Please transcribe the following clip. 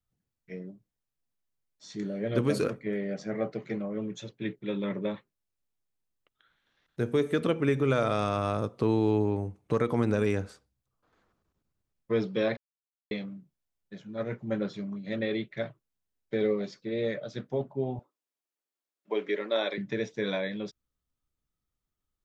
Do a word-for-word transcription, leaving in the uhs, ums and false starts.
Ok. Sí, la voy a anotar Después, porque hace rato que no veo muchas películas, la verdad. después, ¿qué otra película tú, tú recomendarías? Pues vea que em, es una recomendación muy genérica, pero es que hace poco volvieron a dar Interestelar en los...